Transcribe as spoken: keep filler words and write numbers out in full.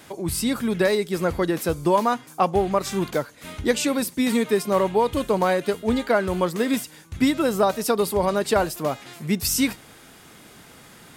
усіх людей, які знаходяться вдома або в маршрутках. Якщо ви спізнюєтесь на роботу, то маєте унікальну можливість підлизатися до свого начальства. Від всіх